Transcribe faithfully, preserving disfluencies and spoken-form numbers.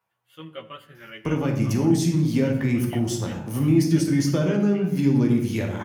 Проводите осень ярко и вкусно вместе с рестораном «Вилла Ривьера».